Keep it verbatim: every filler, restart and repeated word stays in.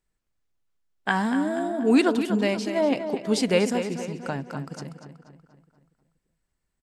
아, 아, 오히려 더 좋네. 시내, 고- 도시 내에 살 수 있으니까 약간, 그지?